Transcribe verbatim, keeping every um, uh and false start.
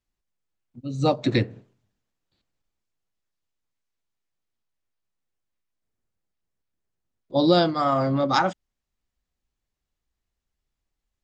بالظبط كده. والله ما ما بعرف.